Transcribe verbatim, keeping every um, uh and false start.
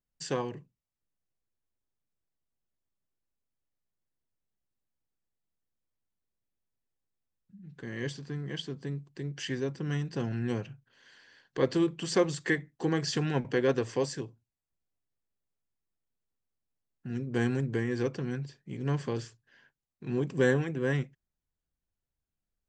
dinossauro. Ok, esta tenho, esta tenho, tenho que pesquisar também então, melhor. Pá, tu, tu sabes o que é- como é que se chama uma pegada fóssil? Muito bem, muito bem, exatamente. E não faço. Muito bem, muito bem.